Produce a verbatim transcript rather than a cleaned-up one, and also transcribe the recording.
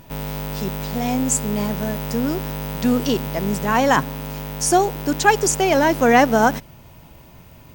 He plans never to do it. That means die lah. So to try to stay alive forever,